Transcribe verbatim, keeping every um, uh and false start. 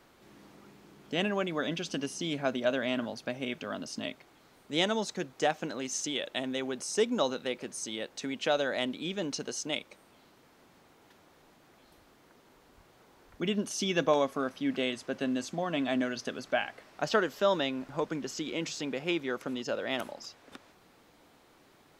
Dan and Woody were interested to see how the other animals behaved around the snake. The animals could definitely see it, and they would signal that they could see it to each other and even to the snake. We didn't see the boa for a few days, but then this morning I noticed it was back. I started filming, hoping to see interesting behavior from these other animals.